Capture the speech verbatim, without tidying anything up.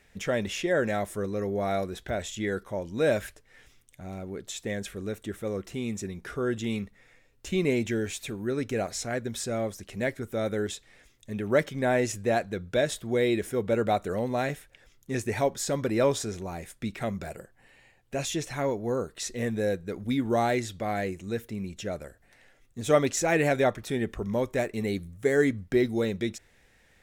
I'm trying to share now for a little while this past year called LIFT, uh, which stands for Lift Your Fellow Teens, and encouraging teenagers to really get outside themselves, to connect with others, and to recognize that the best way to feel better about their own life is to help somebody else's life become better. That's just how it works, and that we rise by lifting each other. And so I'm excited to have the opportunity to promote that in a very big way and big